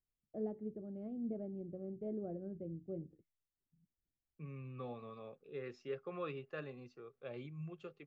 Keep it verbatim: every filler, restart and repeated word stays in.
la criptomoneda independientemente del lugar donde te encuentres. No, no, no. Eh, si es como dijiste al inicio, hay muchos tipos